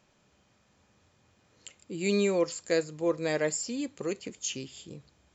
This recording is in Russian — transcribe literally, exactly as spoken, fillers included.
юниорская сборная россии против чехии